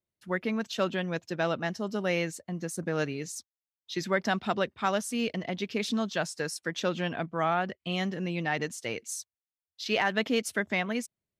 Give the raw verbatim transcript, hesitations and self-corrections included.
working with children with developmental delays and disabilities. She's worked on public policy and educational justice for children abroad and in the United States. She advocates for families